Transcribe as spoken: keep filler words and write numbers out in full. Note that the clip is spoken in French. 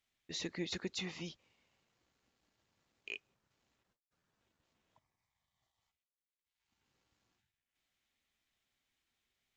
ce que, ce que tu vis. Et-